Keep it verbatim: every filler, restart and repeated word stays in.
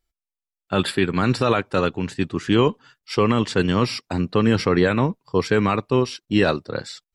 Els firmants de l'acta de constitució són els senyors Antonio Soriano, José Martos i altres.